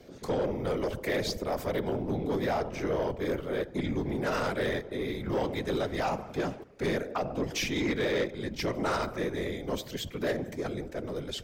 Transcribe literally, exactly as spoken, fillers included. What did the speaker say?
Con l'orchestra faremo un lungo viaggio per illuminare i luoghi della Via Appia, per addolcire le giornate dei nostri studenti all'interno delle scuole.